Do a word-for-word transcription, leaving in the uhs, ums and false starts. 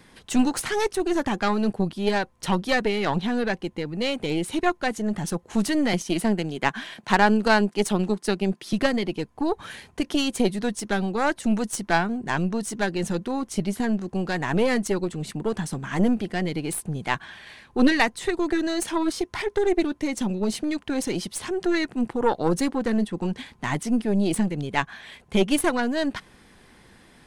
중국 상해 쪽에서 다가오는 고기압, 저기압에 영향을 받기 때문에 내일 새벽까지는 다소 궂은 날씨 예상됩니다. 바람과 함께 전국적인 비가 내리겠고 특히 제주도 지방과 중부 지방, 남부 지방에서도 지리산 부근과 남해안 지역을 중심으로 다소 많은 비가 내리겠습니다. 오늘 낮 최고 기온은 서울 십팔 도를 비롯해 전국은 십육 도에서 이십삼 도의 분포로 어제보다는 조금 낮은 기온이 예상됩니다. 대기 상황은